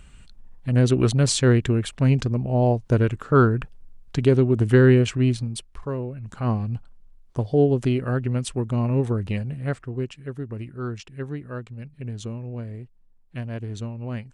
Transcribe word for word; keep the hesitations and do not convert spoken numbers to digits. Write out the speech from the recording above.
and as it was necessary to explain to them all that had occurred, together with the various reasons pro and con, the whole of the arguments were gone over again, after which everybody urged every argument in his own way and at his own length.